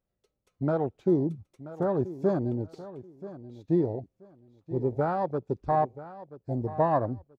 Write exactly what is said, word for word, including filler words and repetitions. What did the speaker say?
metal tube, fairly thin in its steel, with a valve at the top and the bottom